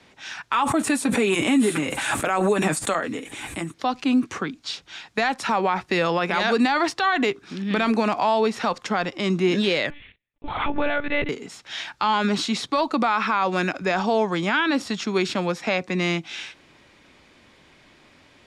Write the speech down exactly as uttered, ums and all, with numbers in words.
I'll participate in ending it, but I wouldn't have started it. And fucking preach. That's how I feel. Like, yep. I would never start it, mm-hmm. but I'm going to always help try to end it. Yeah. Whatever that is. Um, and she spoke about how when that whole Rihanna situation was happening,